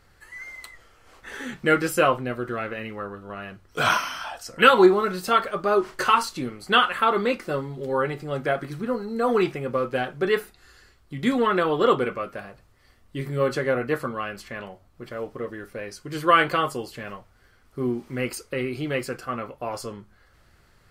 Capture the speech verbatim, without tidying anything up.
Note to self, never drive anywhere with Ryan. Sorry. No, we wanted to talk about costumes, not how to make them or anything like that, because we don't know anything about that. But if you do want to know a little bit about that, you can go and check out a different Ryan's channel, which I will put over your face, which is Ryan Console's channel, who makes a he makes a ton of awesome